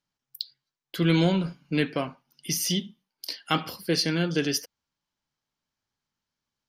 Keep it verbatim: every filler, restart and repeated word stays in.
Tout le monde n'est pas, ici, un professionnel de l'estampe.